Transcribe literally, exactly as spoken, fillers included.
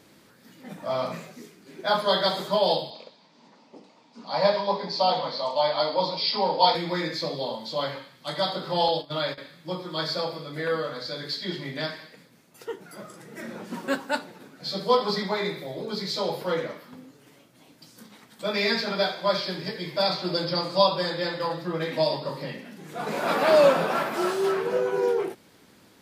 Uh, after I got the call, I had to look inside myself. I, I wasn't sure why he waited so long. So I, I got the call, and I looked at myself in the mirror, and I said, "Excuse me, neck." I said, what was he waiting for? What was he so afraid of? Then the answer to that question hit me faster than Jean-Claude Van Damme going through an eight ball of cocaine.